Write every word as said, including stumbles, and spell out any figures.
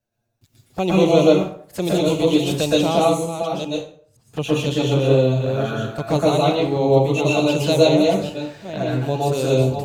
Panie Boże, chcemy Ci powiedzieć, że ten czas ważny. Proszę Cię, żeby to kazanie było wykonane przeze mnie w mocy